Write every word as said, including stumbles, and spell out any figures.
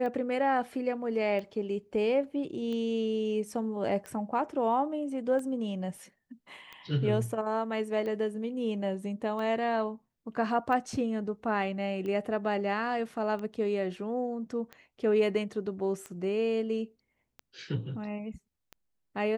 a primeira filha mulher que ele teve e somos, é, que são quatro homens e duas meninas. E eu Uhum. sou a mais velha das meninas, então era o, o carrapatinho do pai, né? Ele ia trabalhar, eu falava que eu ia junto, que eu ia dentro do bolso dele, mas aí eu